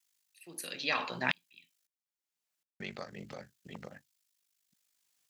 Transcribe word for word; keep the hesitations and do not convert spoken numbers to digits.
负责要的那一边。明白明白明白。